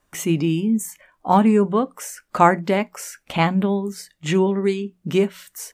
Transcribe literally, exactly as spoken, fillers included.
C Ds, audiobooks, card decks, candles, jewelry, gifts,